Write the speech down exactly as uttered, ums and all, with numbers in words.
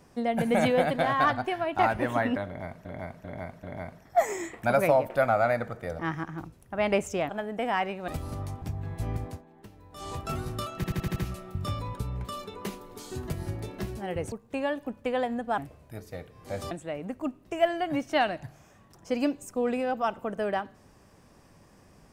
ആദ്യമായിട്ടാണ്. നല്ല സോഫ്റ്റ് ആണ്, അതാണ് അതിന്റെ പ്രത്യേകത. അപ്പൊ ഞാൻ ടേസ്റ്റ് ചെയ്യണം അതിന്റെ കാര്യം. കുട്ടികൾ കുട്ടികൾ എന്ന് പറഞ്ഞു തീർച്ചയായിട്ടും മനസ്സിലായി. ഇത് കുട്ടികളുടെ ഡിഷാണ്. ശരിക്കും സ്കൂളിലേക്ക് കൊടുത്തു വിടാം.